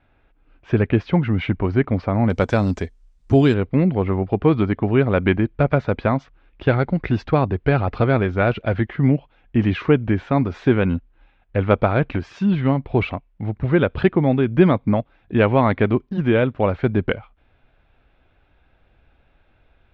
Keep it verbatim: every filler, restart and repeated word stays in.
C'est la question que je me suis posée concernant les paternités. Pour y répondre, je vous propose de découvrir la B D Papa Sapiens, qui raconte l'histoire des pères à travers les âges avec humour et les chouettes dessins de Sévanie. Elle va paraître le six juin prochain. Vous pouvez la précommander dès maintenant et avoir un cadeau idéal pour la fête des pères.